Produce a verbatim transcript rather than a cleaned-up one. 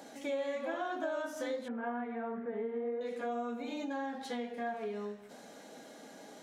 Wszystkiego dosyć mają, tylko wina czekają.